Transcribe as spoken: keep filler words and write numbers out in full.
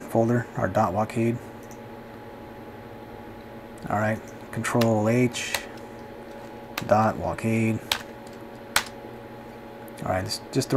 folder, our dot blockade. Alright, control H, dot blockade. Alright, just, just throw